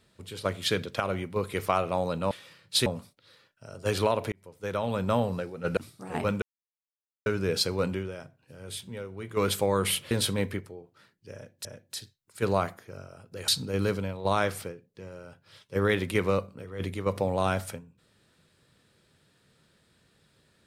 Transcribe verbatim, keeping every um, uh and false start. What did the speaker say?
Just like you said, the title of your book, If I'd Only Known. See, uh, there's a lot of people, if they'd only known, they wouldn't have done, right. they wouldn't do this, they wouldn't do that. As, you know, we go as far as seeing so many people that, that feel like uh, they, they're living in a life that uh, they're ready to give up. They're ready to give up on life. And